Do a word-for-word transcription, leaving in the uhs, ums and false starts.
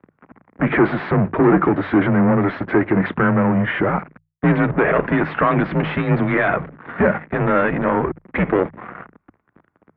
Because of some political decision, they wanted us to take an experimental use shot. These are the healthiest, strongest machines we have. Yeah. In the, you know, people